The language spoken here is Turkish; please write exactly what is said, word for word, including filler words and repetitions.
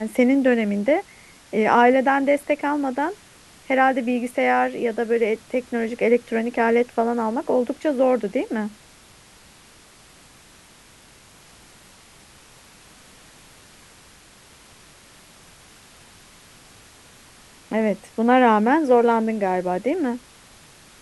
Yani senin döneminde e, aileden destek almadan herhalde bilgisayar ya da böyle e- teknolojik elektronik alet falan almak oldukça zordu, değil mi? Evet, buna rağmen zorlandın galiba, değil mi?